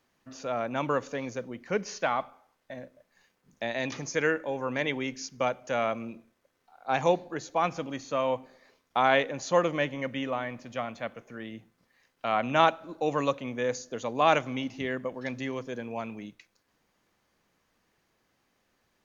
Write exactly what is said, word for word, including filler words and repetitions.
A number of things that we could stop and, and consider over many weeks, but um, I hope responsibly so. I am sort of making a beeline to John chapter three. Uh, I'm not overlooking this. There's a lot of meat here, but we're going to deal with it in one week.